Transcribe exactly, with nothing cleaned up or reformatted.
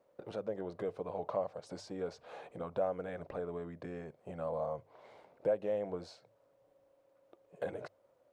which I think it was good for the whole conference to see us, you know, dominate and play the way we did. You know, um, that game was an